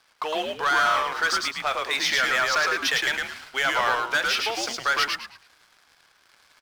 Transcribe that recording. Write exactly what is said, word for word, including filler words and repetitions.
golden brown, crispy puff pastry on the outside of the chicken. We have our vegetables, some fresh